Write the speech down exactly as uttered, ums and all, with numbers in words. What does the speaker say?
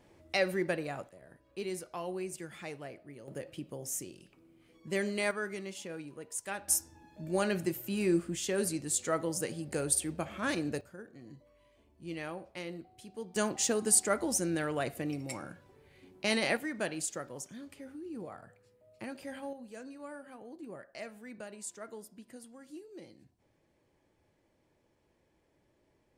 everybody out there, it is always your highlight reel that people see. They're never going to show you, like Scott's one of the few who shows you the struggles that he goes through behind the curtain, you know, and people don't show the struggles in their life anymore. And everybody struggles. I don't care who you are. I don't care how young you are or how old you are. Everybody struggles because we're human.